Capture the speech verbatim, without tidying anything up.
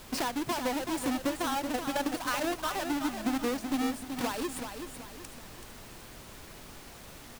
शादी था बहुत ही सिंपल था और हैप्पी था because I would not have been with those things twice.